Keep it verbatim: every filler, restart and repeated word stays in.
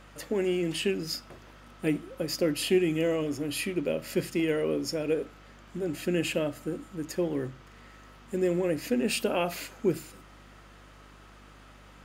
twenty inches. I, I start shooting arrows, and I shoot about fifty arrows at it, and then finish off the, the tiller. And then when I finished off with